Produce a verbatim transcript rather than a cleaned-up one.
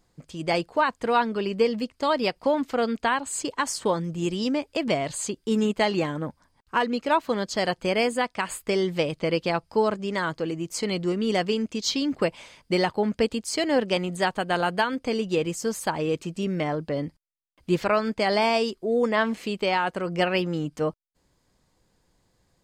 dai quattro angoli del Victoria confrontarsi a suon di rime e versi in italiano. Al microfono c'era Teresa Castelvetere, che ha coordinato l'edizione duemilaventicinque della competizione organizzata dalla Dante Alighieri Society di Melbourne. Di fronte a lei un anfiteatro gremito.